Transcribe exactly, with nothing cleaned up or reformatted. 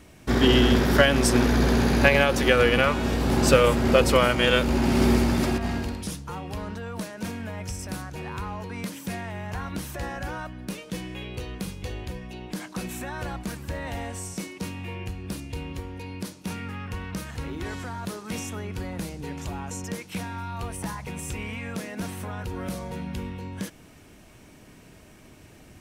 be friends and hanging out together, you know? So that's why I made it.